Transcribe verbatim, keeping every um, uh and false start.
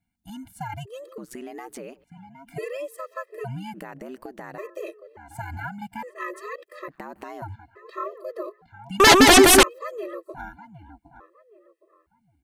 ᱤᱧ ᱥᱟᱹᱨᱤᱜᱤᱧ ᱠᱩᱥᱤ ᱞᱮᱱᱟ ᱡᱮ ᱠᱷᱟᱹᱨᱟᱹᱭ ᱥᱟᱯᱷᱟ ᱠᱟᱹᱢᱤᱭᱟᱹ ᱜᱟᱫᱮᱞ ᱠᱚ ᱫᱟᱨᱟᱭᱛᱮ ᱥᱟᱱᱟᱢ ᱞᱮᱠᱟᱱ ᱟᱡᱷᱟᱴ ᱠᱷᱟᱴᱟᱣ ᱛᱟᱭᱚᱢ ᱴᱷᱟᱶ ᱠᱚᱫᱚ ᱛᱤᱱᱟᱹᱜ ᱥᱟᱯᱷᱟ ᱧᱮᱞᱚᱜᱚᱜᱼᱟ।